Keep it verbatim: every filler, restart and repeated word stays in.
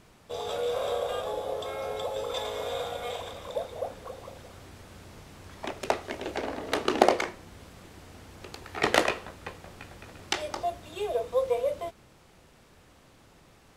It's a beautiful day at the